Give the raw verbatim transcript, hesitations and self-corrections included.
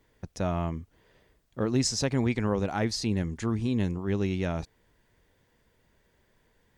But, um, or at least the second week in a row that I've seen him, Drew Heenan really uh,